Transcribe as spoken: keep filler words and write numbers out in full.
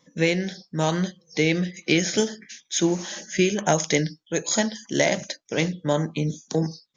Wenn man dem Esel zu viel auf den Rücken lädt, bringt man ihn um.